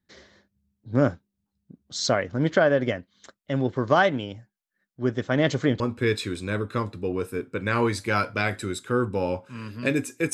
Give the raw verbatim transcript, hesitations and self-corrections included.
Huh. Sorry, let me try that again. And will provide me with the financial freedom. One pitch, he was never comfortable with it, but now he's got back to his curveball, mm-hmm. and it's it's